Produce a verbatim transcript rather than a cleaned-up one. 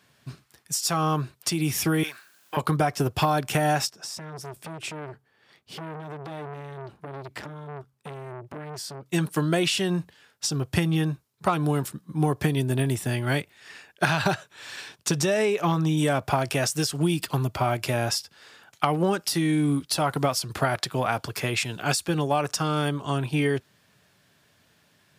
It's Tom, T D three. Welcome back to the podcast. Sounds of the Future. Here another day, man. Ready to come and bring some information, some opinion. Probably more more opinion than anything, right? Uh, today on the uh, podcast, this week on the podcast, I want to talk about some practical application. I spend a lot of time on here